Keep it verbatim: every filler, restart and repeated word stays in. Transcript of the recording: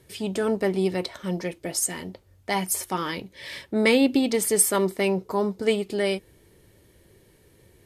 If you don't believe it one hundred percent, that's fine. Maybe this is something completely